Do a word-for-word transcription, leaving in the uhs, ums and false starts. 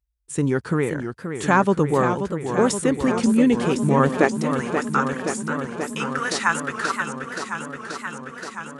in your career, in your career travel, the world, travel the world, or simply world, communicate more effectively. English has become